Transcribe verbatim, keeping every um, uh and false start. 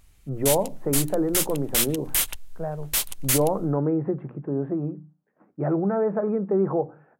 yo seguí saliendo con mis amigos. Claro. Yo no me hice chiquito, yo seguí. Y alguna vez alguien te dijo,